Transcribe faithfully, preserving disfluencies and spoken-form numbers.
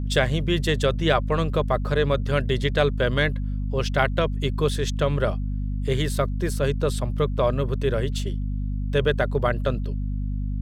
ଚାହିଁବି ଯେ ଯଦି ଆପଣଙ୍କ ପାଖରେ ମଧ୍ୟ ଡିଜିଟାଲ୍ ପେମେଣ୍ଟ୍ ଓ ଷ୍ଟାର୍ଟଅପ୍ ଇକୋସିଷ୍ଟମ୍‌ର ଏହି ଶକ୍ତି ସହିତ ସଂପୃକ୍ତ ଅନୁଭୂତି ରହିଛି, ତେବେ ତାକୁ ବାଣ୍ଟନ୍ତୁ ।